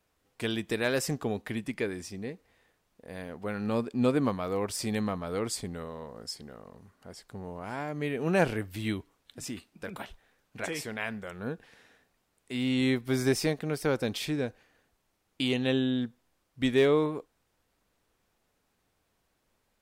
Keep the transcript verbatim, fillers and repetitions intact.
que literal hacen como crítica de cine. Eh, bueno, no, no de mamador, cine mamador, sino, sino así como, ah, mire, una review, así, tal cual, reaccionando, sí. ¿no? Y pues decían que no estaba tan chida. Y en el video